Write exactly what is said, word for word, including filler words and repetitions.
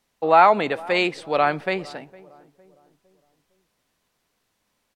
allow me to face what I'm facing.